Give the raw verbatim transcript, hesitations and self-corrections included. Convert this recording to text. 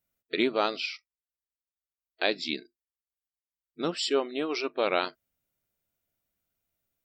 Реванш. Один. Ну все, мне уже пора.